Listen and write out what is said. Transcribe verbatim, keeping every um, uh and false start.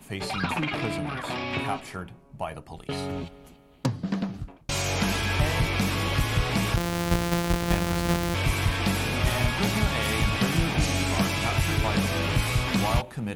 facing two prisoners captured by the police.